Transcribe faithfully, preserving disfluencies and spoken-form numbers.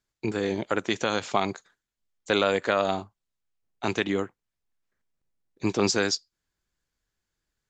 de artistas de funk de la década anterior. Entonces,